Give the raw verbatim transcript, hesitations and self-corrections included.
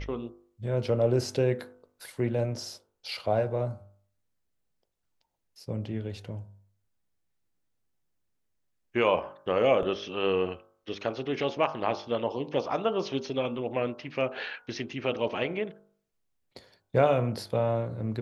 schon. Ja, Journalistik, Freelance, Schreiber, so in die Richtung. Ja, naja, das, äh, das kannst du durchaus machen. Hast du da noch irgendwas anderes? Willst du da noch mal ein tiefer, bisschen tiefer drauf eingehen? Ja, und zwar ähm,